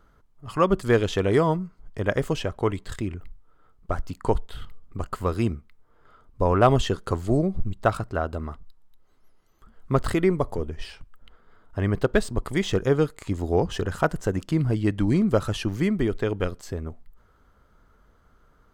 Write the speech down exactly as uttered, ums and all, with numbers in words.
אנחנו לא בטבריה של היום, אלא איפה שהכל התחיל. בעתיקות, בקברים, בעולם אשר קבור מתחת לאדמה. מתחילים בקודש. אני מטפס בכביש של עבר קברו של אחד הצדיקים הידועים והחשובים ביותר בארצנו.